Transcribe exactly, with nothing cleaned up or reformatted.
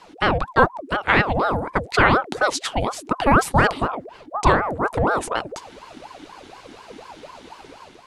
And up the avenue of giant plush trees, the purse led him, down with amazement.